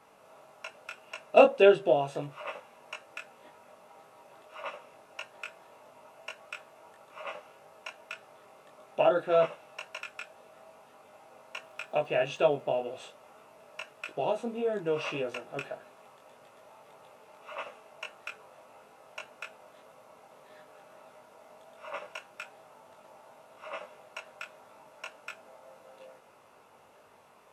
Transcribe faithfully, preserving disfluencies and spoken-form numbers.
Oh, there's Blossom. Buttercup. Okay, I just dealt with Bubbles. Is Blossom here? No, she isn't. Okay.